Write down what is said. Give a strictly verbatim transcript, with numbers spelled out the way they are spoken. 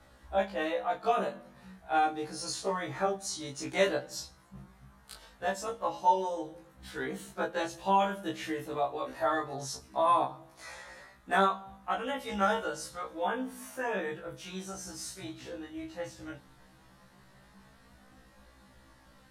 Okay, I got it, uh, because the story helps you to get it. That's not the whole truth, but that's part of the truth about what parables are. Now, I don't know if you know this, but one third of Jesus' speech in the New Testament